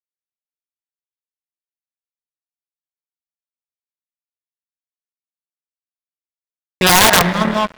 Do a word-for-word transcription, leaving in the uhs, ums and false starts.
Claro, no, no.